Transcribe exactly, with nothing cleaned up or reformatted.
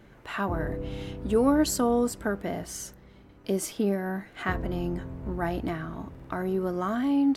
power. Your soul's purpose is here, happening right now. Are you aligned